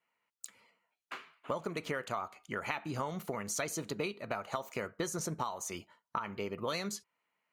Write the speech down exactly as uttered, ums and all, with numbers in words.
Welcome to Care Talk, your happy home for incisive debate about healthcare business and policy. I'm David Williams.